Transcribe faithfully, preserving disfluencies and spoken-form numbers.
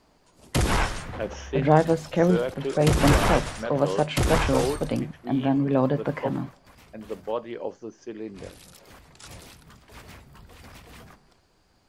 The drivers carried the freight themselves over such treacherous footing and then reloaded the cannon. And the body of the cylinder.